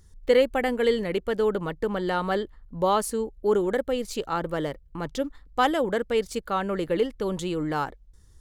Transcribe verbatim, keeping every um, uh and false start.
திரைப்படங்களில் நடிப்பதோடு மட்டுமல்லாமல், பாசு ஒரு உடற்பயிற்சி ஆர்வலர் மற்றும் பல உடற்பயிற்சி காணொளிகளில் தோன்றியுள்ளார்.